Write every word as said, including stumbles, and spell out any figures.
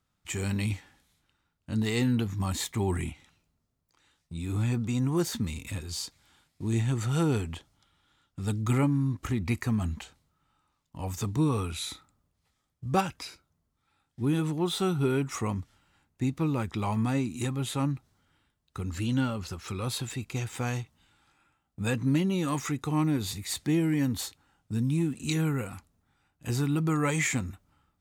journey and the end of my story. You have been with me as we have heard the grim predicament of the Boers. But we have also heard from people like Laumei Eberson, convener of the Philosophy Cafe, that many Afrikaners experience the new era as a liberation